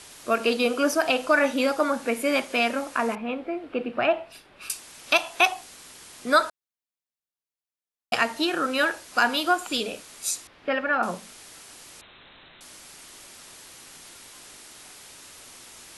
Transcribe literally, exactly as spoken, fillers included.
Porque yo incluso he corregido como especie de perro a la gente, que tipo, eh, eh, eh, no. Aquí, reunión, amigos, cine. Teléfono abajo.